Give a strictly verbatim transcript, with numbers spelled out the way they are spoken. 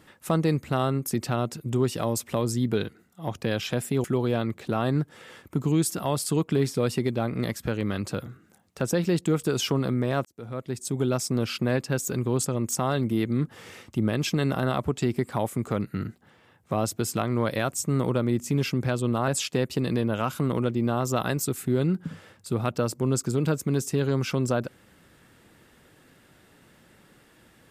fand den Plan, Zitat, durchaus plausibel. Auch der Chefvirologe Florian Klein begrüßt ausdrücklich solche Gedankenexperimente. Tatsächlich dürfte es schon im März behördlich zugelassene Schnelltests in größeren Zahlen geben, die Menschen in einer Apotheke kaufen könnten. War es bislang nur Ärzten oder medizinischem Personal, Stäbchen in den Rachen oder die Nase einzuführen, so hat das Bundesgesundheitsministerium schon seit